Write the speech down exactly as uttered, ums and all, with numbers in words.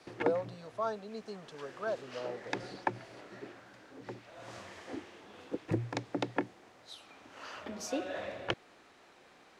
Well, do you find anything to regret in all this? See?